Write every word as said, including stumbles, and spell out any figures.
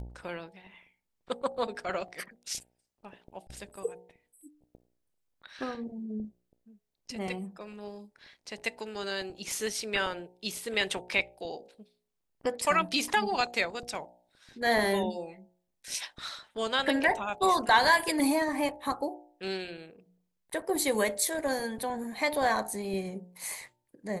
그러게. 그러게. 아, 없을 것 같아. 음, 네. 재택근무, 재택근무는 있으시면, 있으면 좋겠고. 저랑 그쵸. 비슷한 것 같아요. 그쵸? 네. 저도 원하는 게 근데 다 또 비슷한. 나가기는 해야 해, 하고, 음. 조금씩 외출은 좀 해줘야지. 네.